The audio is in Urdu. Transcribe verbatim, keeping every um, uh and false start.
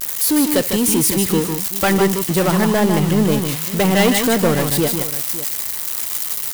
سو اکتیس عیسوی کو پنڈت جواہر لال نہرو نے بہرائچ کا دورہ کیا۔